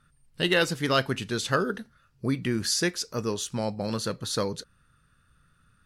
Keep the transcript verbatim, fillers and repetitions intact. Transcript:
Hey guys, if you like what you just heard, we do six of those small bonus episodes